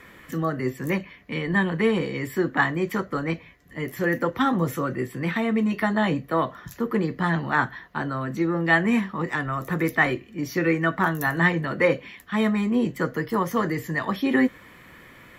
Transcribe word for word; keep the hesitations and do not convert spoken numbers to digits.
つもですね。えー、なので、スーパーにちょっとね、それとパンもそうですね。早めに行かないと、特にパンは、あの、自分がね、あの、食べたい種類のパンがないので、早めにちょっと今日そうですね、お昼、